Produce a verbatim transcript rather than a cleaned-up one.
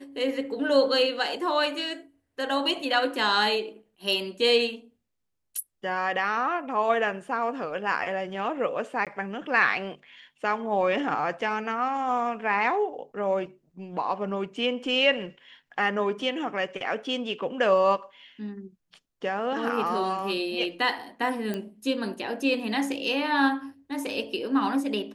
Thì thì cũng lừa gì vậy thôi chứ tao đâu biết gì đâu trời, hèn chi. Trời đó, thôi lần sau thử lại là nhớ rửa sạch bằng nước lạnh. Xong rồi họ cho nó ráo rồi bỏ vào nồi chiên chiên. À nồi chiên hoặc là chảo chiên gì cũng được. Ừ. Chứ Tôi thì thường họ thì ta ta thì thường chiên bằng chảo chiên thì nó sẽ nó sẽ kiểu màu nó sẽ đẹp